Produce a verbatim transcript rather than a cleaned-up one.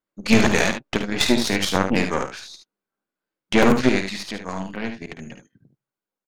given that television sets are neighbors, there would be existing boundary between them.